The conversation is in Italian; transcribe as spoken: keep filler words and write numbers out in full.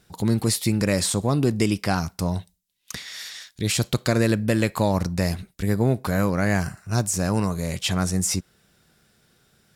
come in questo ingresso, quando è delicato riesce a toccare delle belle corde, perché comunque oh raga, Lazza è uno che c'ha una sensibilità.